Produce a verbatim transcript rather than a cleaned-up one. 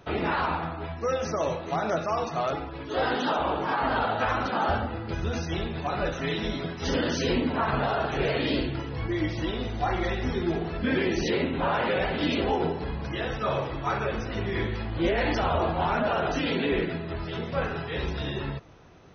遵守团的章程，遵守团的章程，执行团的决议，执行团的决议，履行团员义务，履行团员义务，严守团的纪律，严守团的纪律，勤奋学习。